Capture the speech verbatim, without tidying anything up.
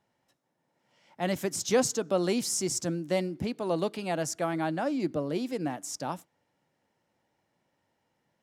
And if it's just a belief system, then people are looking at us going, I know you believe in that stuff.